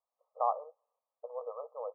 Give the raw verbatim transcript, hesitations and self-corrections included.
Cotton, and was originally